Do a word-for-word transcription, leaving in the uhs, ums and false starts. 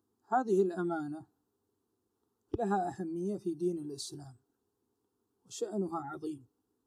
هذه الأمانة لها أهمية في دين الإسلام وشأنها عظيم،